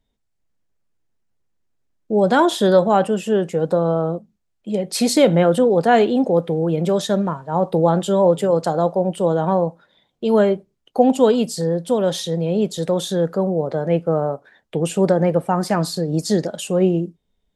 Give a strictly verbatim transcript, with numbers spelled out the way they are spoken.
我当时的话就是觉得也其实也没有，就我在英国读研究生嘛，然后读完之后就找到工作，然后因为工作一直做了十年，一直都是跟我的那个读书的那个方向是一致的，所以